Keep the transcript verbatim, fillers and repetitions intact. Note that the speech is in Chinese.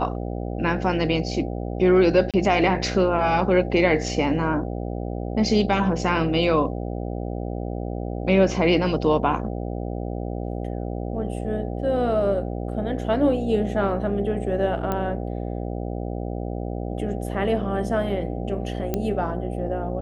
男方那边去，比如有的陪嫁一辆车啊，或者给点儿钱呐、但是一般好像没有没有彩礼那么多吧。我觉得可能传统意义上，他们就觉得啊、就是彩礼好像像一种诚意吧，就觉得我